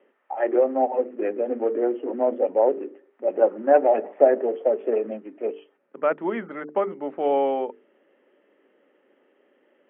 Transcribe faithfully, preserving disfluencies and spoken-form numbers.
I don't know if there's anybody else who knows about it, but I've never had sight of such an invitation. But who is responsible for